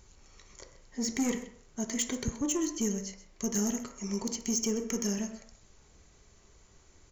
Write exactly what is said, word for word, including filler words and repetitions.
Сбер, а ты что-то хочешь сделать? Подарок, я могу тебе сделать подарок.